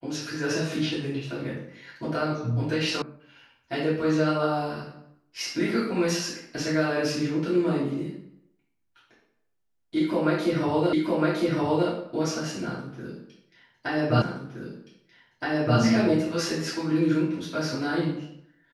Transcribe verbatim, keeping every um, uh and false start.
Como se fizesse a ficha deles, tá ligado? Contar, Sim. contar a história. Aí depois ela explica como essa, essa galera se junta numa ilha e como é que rola, e como é que rola o assassinato, entendeu? Aí é, ba- entendeu? Aí é Uhum. basicamente você descobrindo junto com os personagens